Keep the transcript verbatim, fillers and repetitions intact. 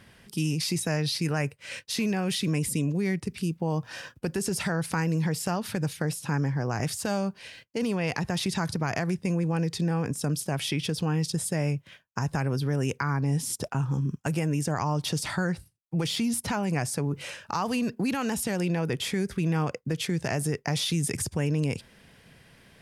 She says she like, she knows she may seem weird to people, but this is her finding herself for the first time in her life. So anyway, I thought she talked about everything we wanted to know and some stuff she just wanted to say. I thought it was really honest. Um, again, these are all just her, what she's telling us. So all we, we don't necessarily know the truth. We know the truth as it, as she's explaining it.